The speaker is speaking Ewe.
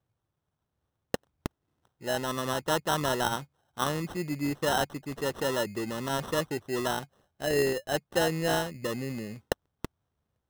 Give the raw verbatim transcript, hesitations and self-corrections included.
Le nɔnɔmetata me la, aŋutiɖiɖi ƒe atikutsetse le dome na seƒoƒo la eye ete nye gbemumu.